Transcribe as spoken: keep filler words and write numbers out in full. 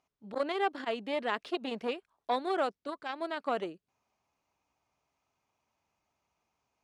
বোনেরা ভাইদের রাখি বেঁধে অমরত্ব কামনা করে।